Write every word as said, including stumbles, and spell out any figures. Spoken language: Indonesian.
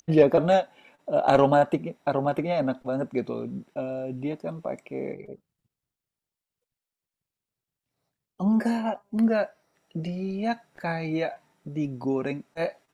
Ya karena eh, aromatik aromatiknya enak banget gitu. Eh, dia kan pakai enggak, enggak. Dia kayak digoreng eh